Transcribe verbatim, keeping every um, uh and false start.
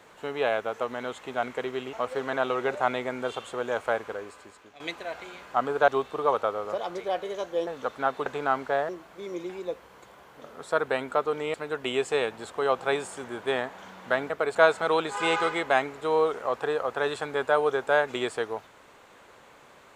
उसमें भी आया था, तब मैंने उसकी जानकारी भी ली और फिर मैंने अलवरगढ़ थाने के अंदर सबसे पहले एफ आई आर कराई इस चीज़ की। अमित राठी है? अमित राठी जोधपुर का बताता था। सर अमित राठी के साथ बैंक अपने आप को राठी नाम का है भी मिली हुई लग... सर बैंक का तो नहीं है, इसमें जो डी एस ए है जिसको ये ऑथराइज देते हैं बैंक में, पर इसका इसमें रोल इसलिए है क्योंकि बैंक जो ऑथराइजेशन देता है वो देता है डी एस ए को।